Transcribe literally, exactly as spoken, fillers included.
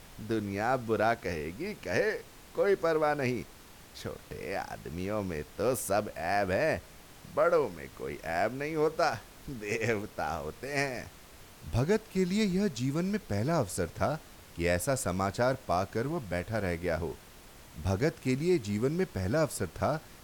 दुनिया बुरा कहेगी, कहे, कोई परवाह नहीं। छोटे आदमियों में तो सब ऐब है, बड़ों में कोई ऐब नहीं होता, देवता होते हैं। भगत के लिए यह जीवन में पहला अवसर था कि ऐसा समाचार पाकर वह बैठा रह गया हो। भगत के लिए जीवन में पहला अवसर था